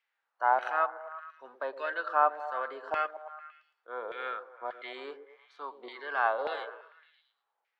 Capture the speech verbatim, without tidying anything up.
ตาครับผมไปก่อนนะครับสวัสดีครับเออเออหวัดดีโชคดีเด้อล่ะเอ้ย